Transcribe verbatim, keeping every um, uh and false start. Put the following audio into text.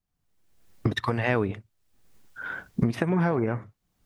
بتكون هاوية. بيسموها هاوية.